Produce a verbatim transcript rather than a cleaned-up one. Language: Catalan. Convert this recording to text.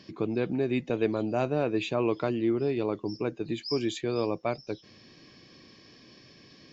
i condemne dita demandada a deixar el local lliure i a la completa disposició de la part acusada.